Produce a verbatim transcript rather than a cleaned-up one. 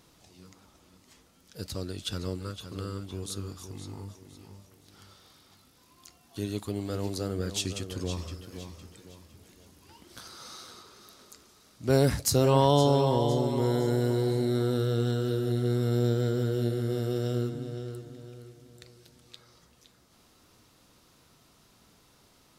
اطاله کلام نکنم بازه بخونم. گریه کنیم برای اون زن بچه‌ای که تو راه. به احترام